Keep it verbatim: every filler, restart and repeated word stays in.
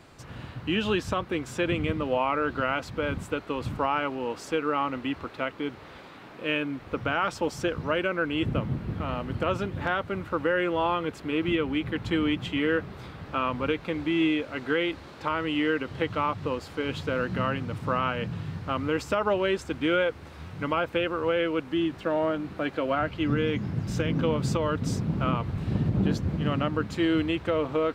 Usually something sitting in the water, grass beds, that those fry will sit around and be protected, and the bass will sit right underneath them. Um, it doesn't happen for very long. It's maybe a week or two each year, um, but it can be a great time of year to pick off those fish that are guarding the fry. Um, there's several ways to do it. You know, my favorite way would be throwing like a wacky rig, Senko of sorts. Um, just, you know, number two Nico hook,